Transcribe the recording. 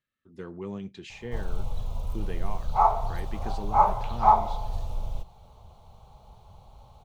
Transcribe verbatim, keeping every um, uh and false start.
they're willing to share who they are, right? Because a lot of times